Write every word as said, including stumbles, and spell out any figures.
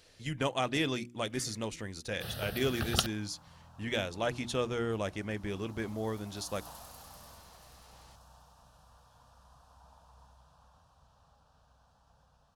you don't ideally like this is no strings attached. Ideally, this is you guys like each other. Like it may be a little bit more than just like.